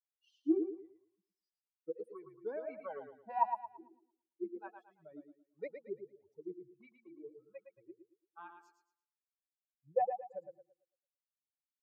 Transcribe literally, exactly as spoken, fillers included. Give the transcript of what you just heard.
But if we're very, very careful, we can actually make liquid water. We can keep the water liquid at less temperature.